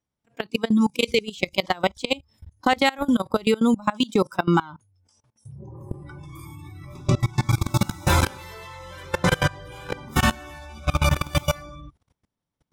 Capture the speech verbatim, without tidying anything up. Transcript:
પ્રતિબંધ મૂકે તેવી શક્યતા વચ્ચે હજારો નોકરીઓનું ભાવિ જોખમમાં.